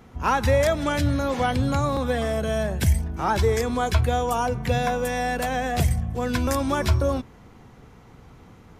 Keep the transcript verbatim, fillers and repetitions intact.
அதே மண்ணு வண்ணம் வேற, அதே மக்க வாழ்க்கை வேற, ஒண்ணு மட்டும்